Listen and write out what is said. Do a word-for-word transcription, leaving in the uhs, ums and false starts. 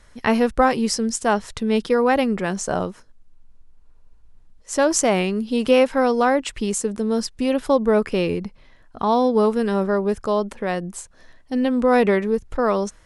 I have brought you some stuff to make your wedding dress of." So saying, he gave her a large piece of the most beautiful brocade, all woven over with gold threads, and embroidered with pearls.